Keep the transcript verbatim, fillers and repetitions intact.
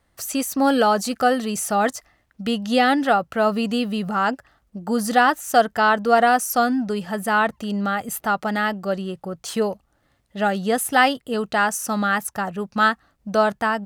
seismological research, विज्ञान र प्रविधि विभाग, गुजरात सरकारद्वारा सन् दुई हजार तिनमा स्थापना गरिएको थियो र यसलाई एउटा समाजका रूपमा दर्ता